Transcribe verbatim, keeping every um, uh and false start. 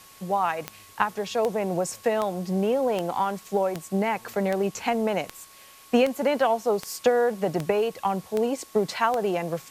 wide after Chauvin was filmed kneeling on Floyd's neck for nearly ten minutes. The incident also stirred the debate on police brutality and reform.